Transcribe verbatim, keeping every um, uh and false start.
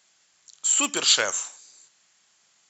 супер шеф